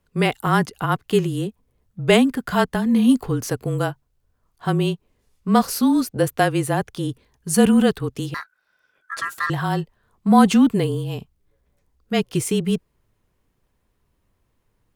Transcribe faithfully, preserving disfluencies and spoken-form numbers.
میں آج آپ کے لیے بینک کھاتہ نہیں کھول سکوں گا۔ ہمیں مخصوص دستاویزات کی ضرورت ہوتی ہے جو فی الحال موجود نہیں ہیں۔ میں کسی بھی